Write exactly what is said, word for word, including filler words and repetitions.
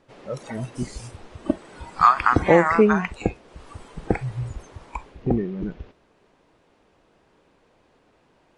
Okay. Uh, I'm here. Okay. I'm back here. Give me a minute.